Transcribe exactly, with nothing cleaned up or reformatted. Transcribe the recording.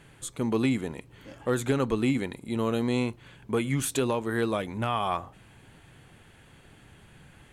can believe in it, yeah. or is gonna believe in it. You know what I mean? But you still over here like, nah.